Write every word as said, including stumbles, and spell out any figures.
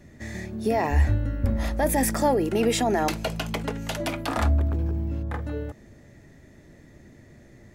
Yeah. Let's ask Chloe. Maybe she'll know.